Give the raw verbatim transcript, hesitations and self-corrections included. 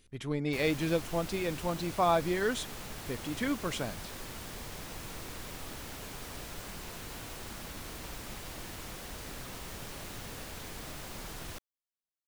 Between the ages of twenty and twenty-five years, fifty-two percent.